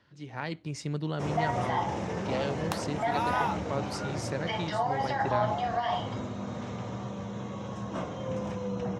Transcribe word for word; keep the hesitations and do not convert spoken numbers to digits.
de hype em cima do Lamine Yamal, que eu não sei, fico até preocupado se será que isso não vai tirar